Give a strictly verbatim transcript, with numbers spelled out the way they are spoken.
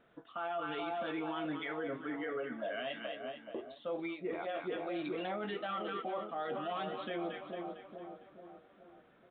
piles that you said you wanted to get rid of, we get rid of it, right? So we yeah. we, got, yeah. we we narrowed it down to four cars. One, two,